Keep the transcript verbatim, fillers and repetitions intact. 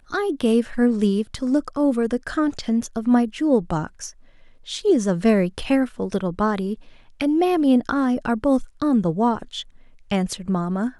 I gave her leave to look over the contents of my jewel box. She is a very careful little body, and Mammy and I are both on the watch," answered Mamma.